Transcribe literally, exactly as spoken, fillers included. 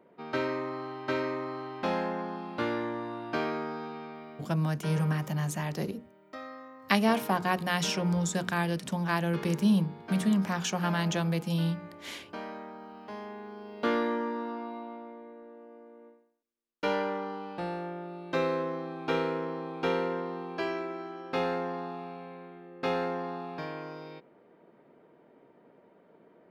حقوق مادی رو مد نظر دارید. اگر فقط نشر و موضوع قراردادتون قرار بدین، میتونین پخش رو هم انجام بدین.